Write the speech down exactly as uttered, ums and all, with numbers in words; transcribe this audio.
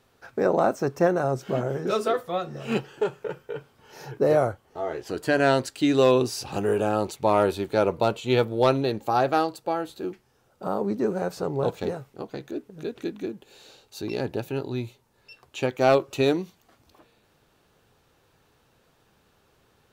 We have lots of ten ounce bars. Those are fun, though. They are. All right, so ten ounce kilos, one hundred ounce bars. You've got a bunch. You have one and five ounce bars, too? Uh, we do have some left, okay. yeah. Okay, good, good, good, good. So, yeah, definitely check out Tim.